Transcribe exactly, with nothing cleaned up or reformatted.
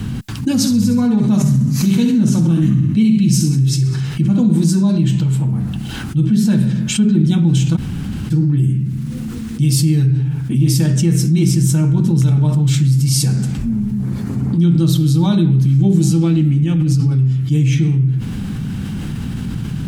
Нас вызывали, вот нас приходили на собрание, переписывали всех, и потом вызывали и штрафовали. Ну, представь, что для меня был штраф рублей. Если, если отец месяц работал, зарабатывал шестьдесят. И вот нас вызывали, вот его вызывали, меня вызывали. Я еще